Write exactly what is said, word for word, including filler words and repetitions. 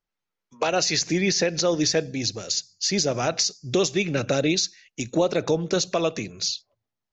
Van assistir-hi setze o disset bisbes, sis abats, dos dignataris i quatre comtes palatins.